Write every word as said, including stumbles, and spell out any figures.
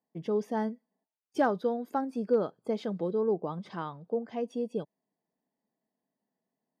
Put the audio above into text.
周三，教宗方济各在圣伯多禄广场公开接见。